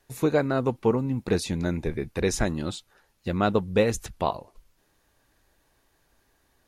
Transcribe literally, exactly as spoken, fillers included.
fue ganado por un impresionante de tres años llamado Best Pal.